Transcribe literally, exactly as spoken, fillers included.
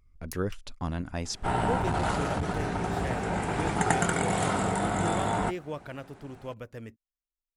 Adrift on an iceberg.